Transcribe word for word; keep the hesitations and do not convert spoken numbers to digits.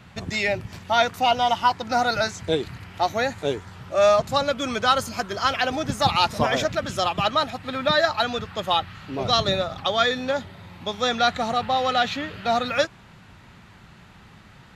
بالدين. هاي اطفالنا انا حاطه بنهر العز. اي اخوي. اي اطفالنا بدون مدارس لحد الان على مود الزرعات، معيشتنا بالزرع، بعد ما نحط بالولايه على مود الطفال، وقال لنا عوائلنا بالضيم لا كهرباء ولا شيء، نهر العز